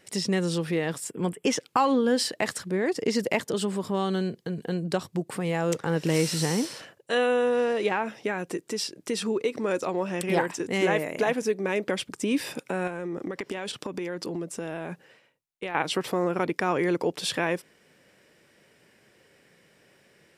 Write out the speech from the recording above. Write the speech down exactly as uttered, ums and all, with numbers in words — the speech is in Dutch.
Het is net alsof je echt... Want is alles echt gebeurd? Is het echt alsof we gewoon een, een, een dagboek van jou aan het lezen zijn? Uh, ja, ja het, het, is, het is hoe ik me het allemaal herinner. Ja, het ja, blijft, ja, ja. blijft natuurlijk mijn perspectief. Um, maar ik heb juist geprobeerd om het uh, ja, een soort van radicaal eerlijk op te schrijven.